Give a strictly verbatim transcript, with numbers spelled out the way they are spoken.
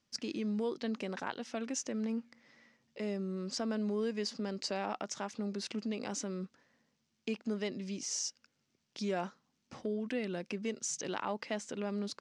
måske imod den generelle folkestemning. Øhm, så er man modig, hvis man tør at træffe nogle beslutninger, som ikke nødvendigvis giver pote eller gevinst eller afkast, eller hvad man nu skal